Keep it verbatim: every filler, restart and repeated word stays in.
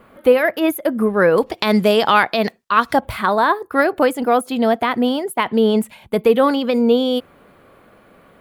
There is a group, and they are an a cappella group. Boys and girls, do you know what that means? That means that they don't even need